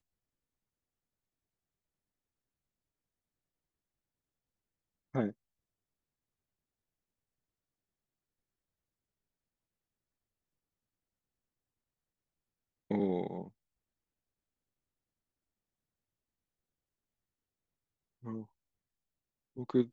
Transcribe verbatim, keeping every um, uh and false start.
はい。おお。うん僕、